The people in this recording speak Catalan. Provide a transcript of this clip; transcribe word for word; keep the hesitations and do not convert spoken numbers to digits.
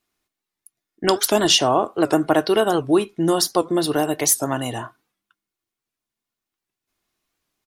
No obstant això, la temperatura del buit no es pot mesurar d'aquesta manera.